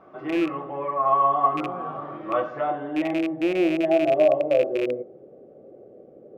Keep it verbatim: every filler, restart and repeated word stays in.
القرآن وسلم فينا أبدا